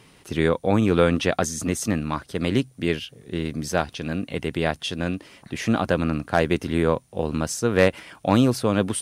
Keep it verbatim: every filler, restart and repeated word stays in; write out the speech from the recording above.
on yıl önce Aziz Nesin'in mahkemelik bir e, mizahçının, edebiyatçının, düşün adamının kaybediliyor olması ve on yıl sonra bu